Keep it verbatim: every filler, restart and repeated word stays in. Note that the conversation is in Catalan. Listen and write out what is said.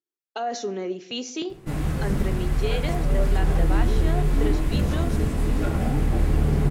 És un edifici entre mitgeres de planta baixa, tres pisos.